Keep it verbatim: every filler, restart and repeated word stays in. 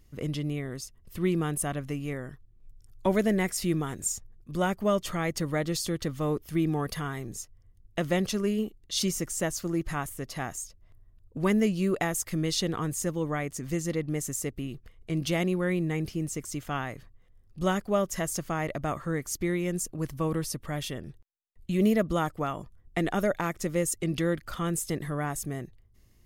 of engineers three months out of the year. Over the next few months, Blackwell tried to register to vote three more times. Eventually, she successfully passed the test. When the U S Commission on Civil Rights visited Mississippi in January nineteen sixty-five, Blackwell testified about her experience with voter suppression. Unita Blackwell and other activists endured constant harassment.